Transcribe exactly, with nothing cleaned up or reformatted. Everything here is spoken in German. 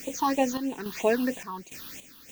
Befragerinnen an folgende Counties.